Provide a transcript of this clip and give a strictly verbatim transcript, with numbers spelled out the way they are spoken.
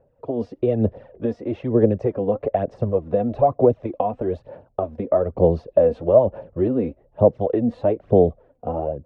in this issue. We're going to take a look at some of them, talk with the authors of the articles as well. Really helpful, insightful uh,